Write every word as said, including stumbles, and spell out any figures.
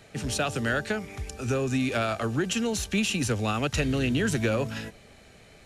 From South America, though the uh, original species of llama ten million years ago